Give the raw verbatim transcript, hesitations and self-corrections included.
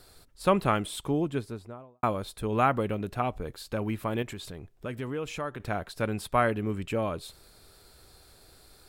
Sometimes school just does not allow us to elaborate on the topics that we find interesting, like the real shark attacks that inspired the movie Jaws.